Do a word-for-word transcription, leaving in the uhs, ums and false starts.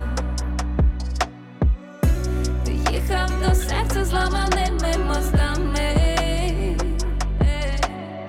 Ти їхав до серця зламаними мостами.